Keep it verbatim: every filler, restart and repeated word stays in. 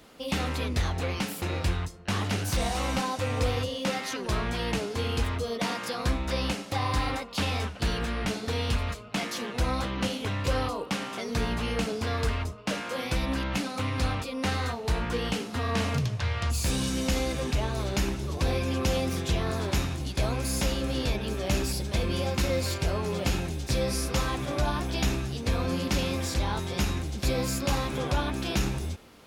How did I break through? I can tell by the way that you want me to leave, but I don't think that I can't even believe that you want me to go and leave you alone. But when you come knocking, I won't be home. You see me when I'm gone, but when you're with John, you don't see me anyway, so maybe I'll just go away. Just like a rocket, you know you can't stop it. Just like a rocket.